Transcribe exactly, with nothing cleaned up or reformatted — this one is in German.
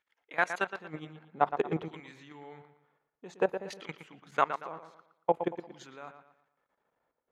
Erster Termin nach der Inthronisierung ist der Festumzug samstags auf der Kusela.